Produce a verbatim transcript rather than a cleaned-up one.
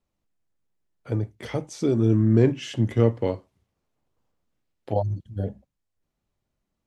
Eine Katze in einem menschlichen Körper. Boah, ja.